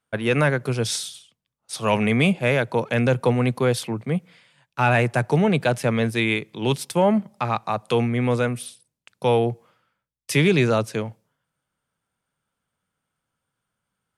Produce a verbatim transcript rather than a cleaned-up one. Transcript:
jednak akože s, s rovnými, hej, ako Ender komunikuje s ľuďmi, ale aj tá komunikácia medzi ľudstvom a, a tou mimozemskou civilizáciou.